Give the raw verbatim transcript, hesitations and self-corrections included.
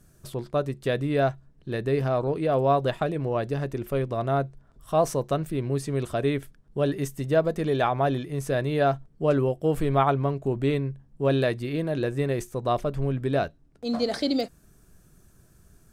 السلطات التشادية لديها رؤية واضحة لمواجهة الفيضانات خاصة في موسم الخريف والاستجابة للأعمال الإنسانية والوقوف مع المنكوبين واللاجئين الذين استضافتهم البلاد. عندنا خدمة